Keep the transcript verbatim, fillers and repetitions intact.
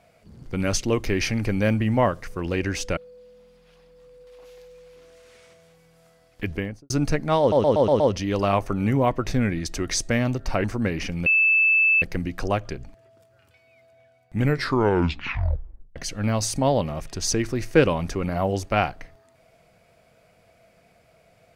The nest location can then be marked for later study. Advances in technology allow for new opportunities to expand the type of information that can be collected. Miniaturized tracks are now small enough to safely fit onto an owl's back.